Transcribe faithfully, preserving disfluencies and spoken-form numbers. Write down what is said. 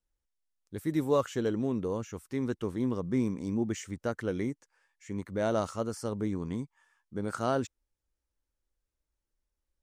לפי דיווח של אל מונדו, שופטים ותובעים רבים איימו בשביתה כללית שנקבעה ל-אחד עשר ביוני, במחאה על